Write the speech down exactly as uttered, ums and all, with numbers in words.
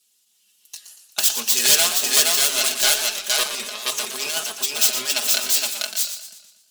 Es considera un considerat radicat radicat de cuina, especialment a França.